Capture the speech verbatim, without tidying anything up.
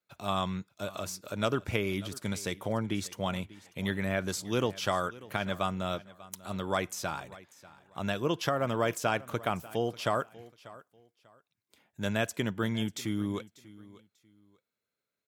um, a, a, another page. It's going to say CornDees twenty, and you're going to have this little chart kind of on the on the right side. On that little chart on the right side, click on Full Chart, and then that's going to bring you to